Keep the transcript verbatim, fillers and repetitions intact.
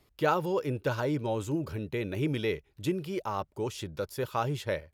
کیا وہ انتہائی موزوں گھنٹے نہیں ملے جن کی آپ کو شدت سے خواہش ہے؟